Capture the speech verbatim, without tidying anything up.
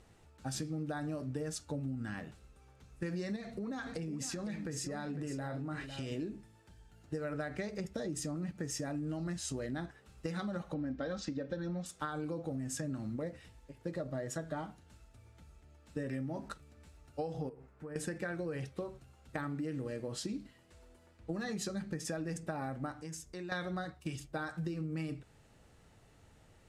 hacen un daño descomunal. Se viene una edición especial del arma Hell. De verdad que esta edición especial no me suena. Déjame en los comentarios si ya tenemos algo con ese nombre. Este que aparece acá, Teremok. Ojo, puede ser que algo de esto cambie luego, ¿sí? Una edición especial de esta arma es el arma que está de meta.